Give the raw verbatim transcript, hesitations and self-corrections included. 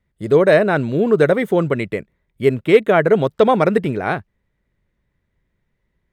இதோட நான் மூணு தடவை ஃபோன் பண்ணிட்டேன். என் கேக் ஆர்டர மொத்தமா மறந்துட்டீங்களா?